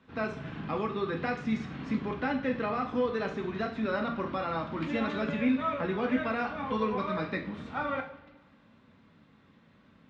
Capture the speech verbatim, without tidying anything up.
A bordo de taxis. Es importante el trabajo de la seguridad ciudadana por para la Policía Nacional Civil, al igual que para todos los guatemaltecos.